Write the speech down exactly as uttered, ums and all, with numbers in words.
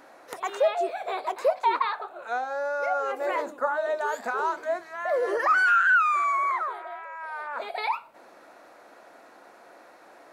I kicked you. I kicked you. Oh, Missus crawling on top.